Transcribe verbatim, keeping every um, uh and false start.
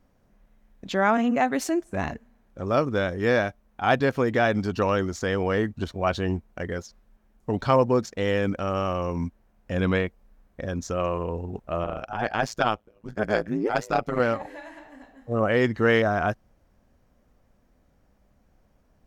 drawing ever since then. I love that. Yeah. I definitely got into drawing the same way, just watching, I guess, from comic books and um, anime. And so uh, I, I stopped. I stopped around well, eighth grade. I, I